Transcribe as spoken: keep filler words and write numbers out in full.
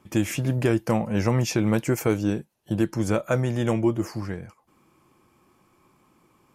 Né Philippe Gaëtan et Jean-Michel Mathieu Favier, il épousa Amélie Lambeau de Fougères.